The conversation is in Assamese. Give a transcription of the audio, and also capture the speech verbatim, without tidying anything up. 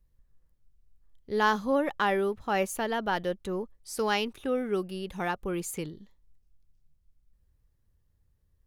লাহোৰ আৰু ফয়ছালাবাদতো ছোৱাইন ফ্লুৰ ৰোগী ধৰা পৰিছিল।